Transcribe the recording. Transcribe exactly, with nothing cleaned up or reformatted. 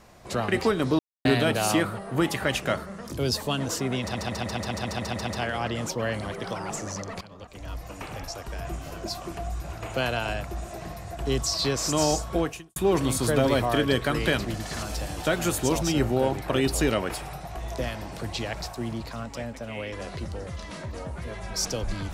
Прикольно было наблюдать um, всех в этих очках. It was fun to see the entire audience wearing like the glasses and kind of looking up and things like that. That was fun. But uh, it's just. Но очень сложно создавать три дэ контент. Также сложно его проецировать. Then project three D content in a way that people will still be